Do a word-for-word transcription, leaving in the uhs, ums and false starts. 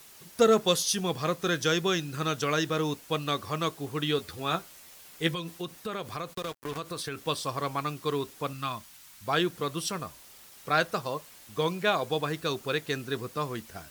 उत्तर पश्चिम भारत में जैव इंधन जलाइबार उत्पन्न घन कुहुड़ी और धुआं एवं उत्तर भारतर बृहत शिल्प सहर मानकर उत्पन्न वायु प्रदूषण प्रायतः गंगा अववाहिका उपरे केन्द्रीभूत होता है।